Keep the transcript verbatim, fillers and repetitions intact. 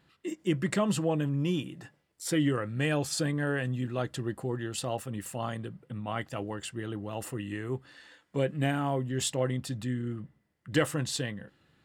it becomes one of need. Say you're a male singer and you like to record yourself and you find a, a mic that works really well for you, but now you're starting to do different singer,